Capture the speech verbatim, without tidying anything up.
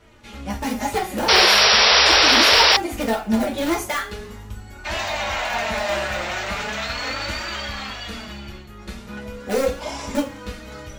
やっぱりバスはすごいです。ちょっと苦しかったんですけど登りきりました。